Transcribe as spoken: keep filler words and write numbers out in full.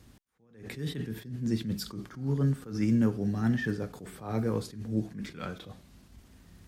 Vor der Kirche befinden sich mit Skulpturen versehene romanische Sarkophage aus dem Hochmittelalter.